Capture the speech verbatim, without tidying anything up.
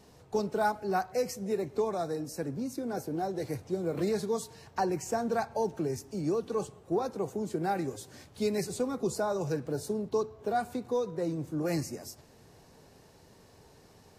contra la exdirectora del Servicio Nacional de Gestión de Riesgos, Alexandra Ocles, y otros cuatro funcionarios, quienes son acusados del presunto tráfico de influencias.